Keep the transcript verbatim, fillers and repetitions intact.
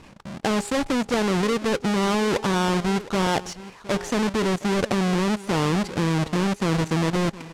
uh, slow things down a little bit now. Uh, we've got Oksana Birozir and Moonsound, and Moonsound is another